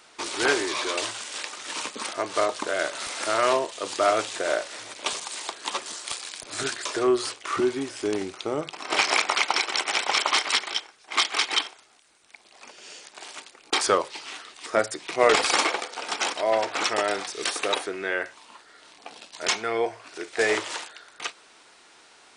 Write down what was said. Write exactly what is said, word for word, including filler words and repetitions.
There you go. How about that? How about that? Look at those pretty things, huh? So, plastic parts, all kinds of stuff in there. I know that they